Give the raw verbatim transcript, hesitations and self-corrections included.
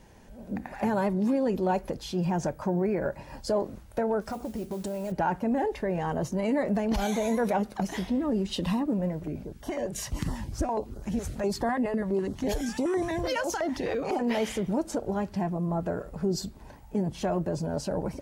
And I really like that she has a career. So there were a couple people doing a documentary on us, and they, inter they wanted to interview. I, I said, you know, you should have them interview your kids. So he's, they started to interview the kids. Do you remember? Yes, I do. And they said, what's it like to have a mother who's in show business? Or